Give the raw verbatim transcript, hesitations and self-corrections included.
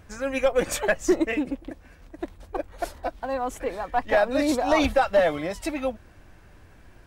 Suddenly got me interesting. I think I'll stick that back yeah, up. Yeah, let's leave, leave that there, will you? It's typical.